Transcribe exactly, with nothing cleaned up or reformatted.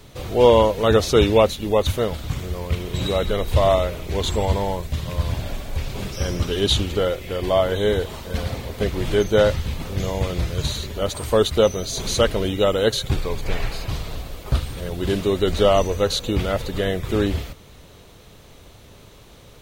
Well, like I say, you watch you watch film, you know, and you identify what's going on um, and the issues that, that lie ahead. And I think we did that, you know, and it's, that's the first step. And secondly, you got to execute those things. And we didn't do a good job of executing after game three.